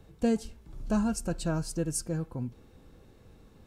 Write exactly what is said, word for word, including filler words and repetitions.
Teď tahle ta část vědeckého kompu.